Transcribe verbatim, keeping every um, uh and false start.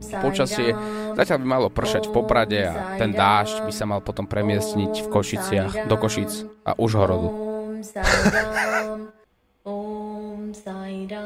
počasie. Zatiaľ by malo pršať v Poprade a ten dážď by sa mal potom premiestniť v Košiciach do Košíc a Užhorodu.